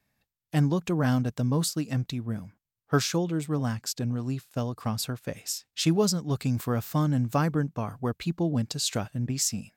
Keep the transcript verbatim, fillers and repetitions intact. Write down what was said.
and looked around at the mostly empty room. Her shoulders relaxed and relief fell across her face. She wasn't looking for a fun and vibrant bar where people went to strut and be seen.